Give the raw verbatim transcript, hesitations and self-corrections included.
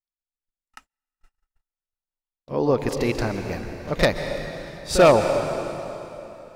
Oh look, it's daytime again. Okay, so